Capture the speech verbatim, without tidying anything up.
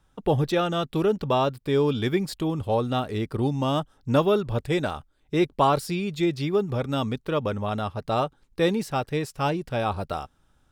પહોંચ્યાના તુરંત બાદ તેઓ લિવિંગસ્ટોન હૉલના એક રૂમમાં નવલ ભથેના, એક પારસી જે જીવનભરના મિત્ર બનવાના હતા, તેની સાથે સ્થાયી થયા હતા.